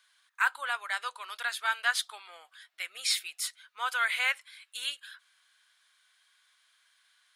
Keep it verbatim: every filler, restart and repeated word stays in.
Ha colaborado con otras bandas como The Misfits, Motorhead y